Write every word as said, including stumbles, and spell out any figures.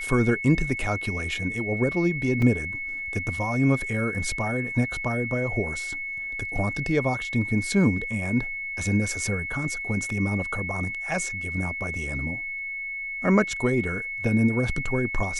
further into the calculation, it will readily be admitted that the volume of air inspired and expired by a horse, the quantity of oxygen consumed, and, as a necessary consequence, the amount of carbonic acid given out by the animal, are much greater than in the respiratory process